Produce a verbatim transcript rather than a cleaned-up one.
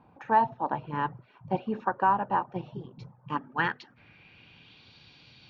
dreadful to him that he forgot about the heat and went